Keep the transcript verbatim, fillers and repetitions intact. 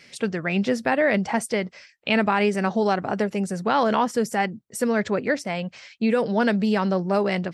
understood the ranges better and tested antibodies and a whole lot of other things as well. And also said, similar to what you're saying, you don't want to be on the low end of